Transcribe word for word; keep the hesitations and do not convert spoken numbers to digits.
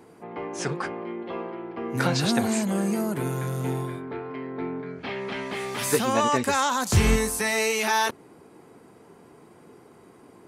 すごく感謝してます。ぜひなりたいです。